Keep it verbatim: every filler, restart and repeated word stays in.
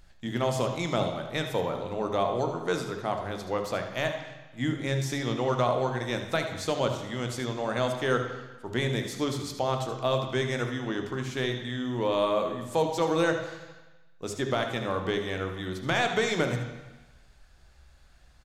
You can also email them at info at lenore dot org or visit their comprehensive website at U N C lenore dot org. And again, thank you so much to U N C Lenore Healthcare for being the exclusive sponsor of the big interview. We appreciate you, uh, you folks over there. Let's get back into our big interview. It's Matt Beaman.